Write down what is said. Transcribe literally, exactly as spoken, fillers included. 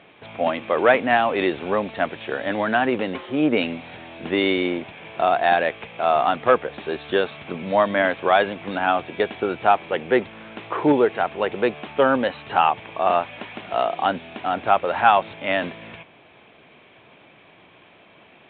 point, but right now it is room temperature, and we're not even heating the uh, attic uh, on purpose. It's just the warm air. It's rising from the house. It gets to the top. It's like a big cooler top, like a big thermos top uh, uh, on on top of the house, and